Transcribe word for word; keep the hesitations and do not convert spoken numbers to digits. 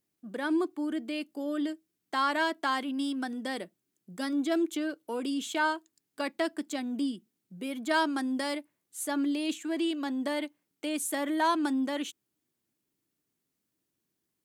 ब्रह्मपुर दे कोल तारातारिणी मंदर, गंजम च ओडिशा कटक चंडी, बिरजा मंदर, समलेश्वरी मंदर ते सरला मंदर